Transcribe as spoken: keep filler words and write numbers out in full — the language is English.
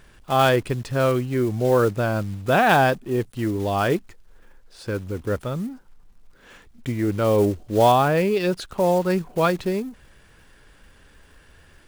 "I can tell you more than that, if you like," said the Gryphon. "Do you know why it's called a whiting?"